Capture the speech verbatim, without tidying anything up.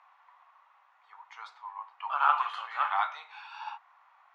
je učestvovalo na toj svoji radi.